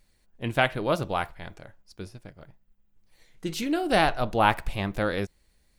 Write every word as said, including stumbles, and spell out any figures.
In fact, it was a Black Panther, specifically. Did you know that a Black Panther is